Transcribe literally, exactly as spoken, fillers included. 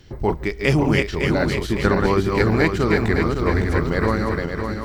porque es un hecho, ¿verdad? Eso sí te lo puedo decir, que es un hecho de que nuestros enfermeros